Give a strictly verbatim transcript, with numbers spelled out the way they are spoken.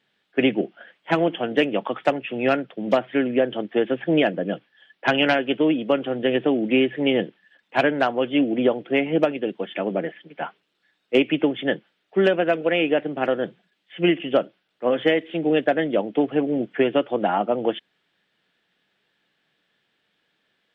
그리고 향후 전쟁 역학상 중요한 돈바스를 위한 전투에서 승리한다면 당연하게도 이번 전쟁에서 우리의 승리는 다른 나머지 우리 영토의 해방이 될 것이라고 말했습니다. 에이피통신은 쿨레바 장관의 이 같은 발언은 십일 주 전 러시아의 침공에 따른 영토 회복 목표에서 더 나아간 것이